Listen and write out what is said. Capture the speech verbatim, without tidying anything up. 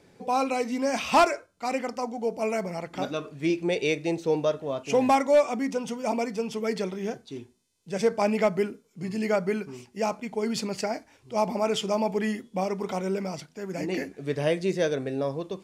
गोपाल राय जी ने हर कार्यकर्ताओं को गोपाल राय बना रखा, मतलब वीक में एक दिन सोमवार को आते हैं। सोमवार को अभी जन सुविधा हमारी जन सुनवाई चल रही है जी। जैसे पानी का बिल, बिजली का बिल या आपकी कोई भी समस्या है तो आप हमारे सुदामापुरी बहादुरपुर कार्यालय में आ सकते हैं विधायक के। विधायक जी से अगर मिलना हो तो